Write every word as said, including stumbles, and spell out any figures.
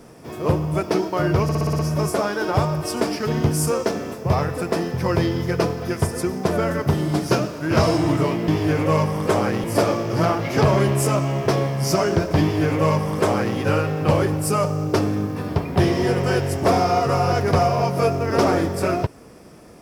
Und wenn du mal Lust hast, einen abzuschließen, warten die Kollegen, um dir's zu vermiesen. Plaudern wir noch reiser, Herr Kreuzer, sollen wir noch einen Neuzer, der mit Paragraphen reiten.